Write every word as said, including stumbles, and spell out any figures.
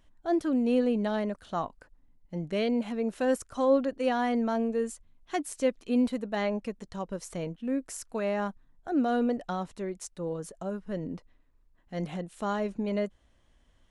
until nearly nine o'clock, and then, having first called at the ironmonger's, had stepped into the bank at the top of Saint Luke's Square a moment after its doors opened, and had five minutes